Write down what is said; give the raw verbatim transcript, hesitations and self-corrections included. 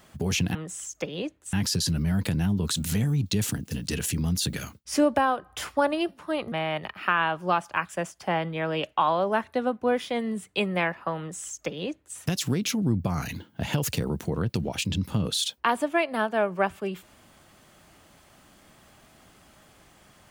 Abortion states. Access in America now looks very different than it did a few months ago. So about twenty point men have lost access to nearly all elective abortions in their home states. That's Rachel Rubine, a healthcare reporter at The Washington Post. As of right now, there are roughly